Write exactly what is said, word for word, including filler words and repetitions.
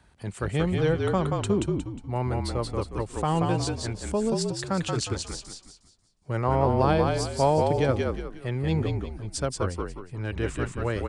And for him there come, too, moments of the profoundest and fullest consciousness, when all lives fall together and mingle and separate in a different way.